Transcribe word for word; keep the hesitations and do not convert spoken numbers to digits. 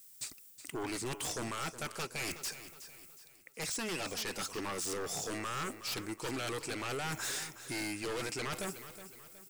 הוא לבנות חומה תת-קרקעית. איך זה נראה בשטח? כלומר, זו חומה שבמקום לעלות למעלה היא יורדת למטה?